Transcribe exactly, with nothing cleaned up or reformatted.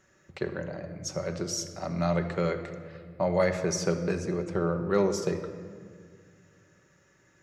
Okay, Renee, and so I just, I'm not a cook. My wife is so busy with her real estate